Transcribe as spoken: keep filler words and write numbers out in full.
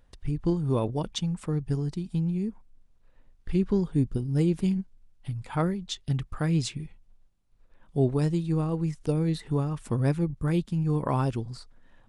people who are watching for ability in you, people who believe in, encourage, and praise you, or whether you are with those who are forever breaking your idols